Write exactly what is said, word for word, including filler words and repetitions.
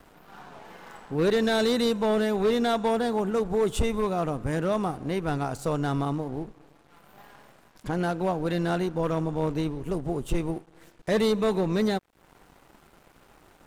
Vedana lady bone, Vedana bone, look for Chibu out of Peroma, Nebanga, Sona Mamu. Can I go out with an alley bottom about the look for Chibu? Eddie Bogo, Minya.